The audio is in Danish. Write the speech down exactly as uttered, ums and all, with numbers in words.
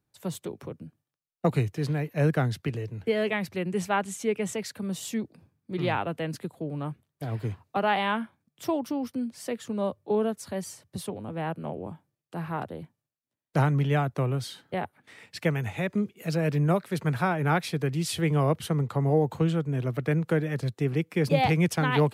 forstå på den. Okay, det er sådan adgangsbilletten. Det er adgangsbilletten. Det svarer til cirka seks komma syv milliarder danske kroner. Ja, okay. Og der er to tusind seks hundrede otteogtres personer verden over, der har det. Der har en milliard dollars. Ja. Skal man have dem? Altså er det nok, hvis man har en aktie, der lige svinger op, så man kommer over og krydser den, eller hvordan gør det? Altså, det er vel ikke sådan en ja, pengetank,